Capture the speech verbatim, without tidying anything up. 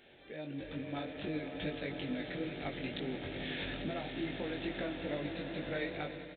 እማት ተጸጊ መክር አፍሊጡ ምራፊ ፖለቲካን ሰራዊት ትግራይ